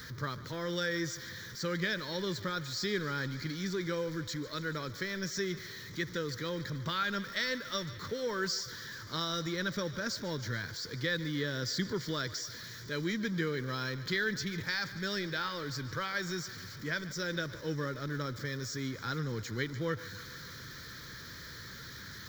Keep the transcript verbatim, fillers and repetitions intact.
prop parlays. So again, all those props you're seeing, Ryan, you can easily go over to Underdog Fantasy, get those going, combine them, and of course, uh, the N F L best ball drafts. Again, the uh, Superflex that we've been doing, Ryan, guaranteed half million dollars in prizes. If you haven't signed up over at Underdog Fantasy, I don't know what you're waiting for.